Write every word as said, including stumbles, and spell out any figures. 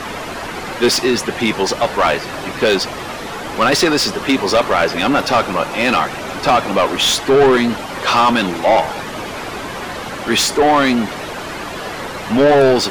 this is the people's uprising. Because when I say this is the people's uprising, I'm not talking about anarchy. I'm talking about restoring common law, restoring morals